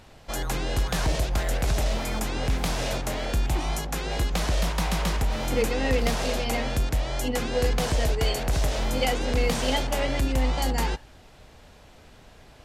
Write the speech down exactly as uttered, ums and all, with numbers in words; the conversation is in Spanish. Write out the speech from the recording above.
Creo que me vi la primera y no pude pasar de ahí. Mira, si me decís a través de mi ventana